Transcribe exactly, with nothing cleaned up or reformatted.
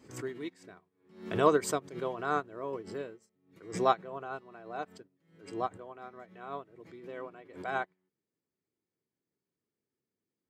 for three weeks now. I know there's something going on. There always is. There was a lot going on when I left, and there's a lot going on right now, and it'll be there when I get back.